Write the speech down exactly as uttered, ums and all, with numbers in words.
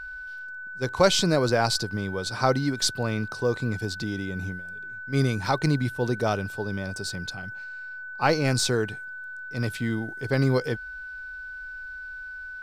The question that was asked of me was, how do you explain cloaking of his deity and humanity? Meaning, how can he be fully God and fully man at the same time? I answered, and if you, if anyone, if